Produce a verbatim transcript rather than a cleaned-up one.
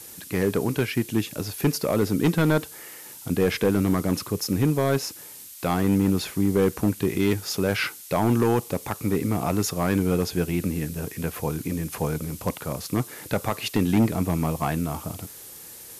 Gehälter unterschiedlich. Also findest du alles im Internet. An der Stelle nochmal ganz kurz ein Hinweis. dein-freeway.de slash download. Da packen wir immer alles rein, über das wir reden hier in der, in der Folge, in den Folgen, im Podcast. Ne? Da packe ich den Link einfach mal rein nachher.